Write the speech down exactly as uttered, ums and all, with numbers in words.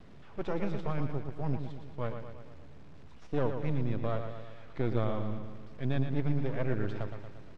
Which I guess is fine for performance, but still pain in the butt, because, um, and then even the editors have